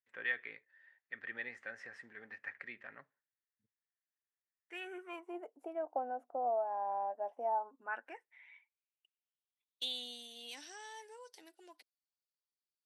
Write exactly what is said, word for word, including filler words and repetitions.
Historia que en primera instancia simplemente está escrita, ¿no? Sí, sí, sí, sí, sí lo conozco a García Márquez. Y, ajá, luego también como que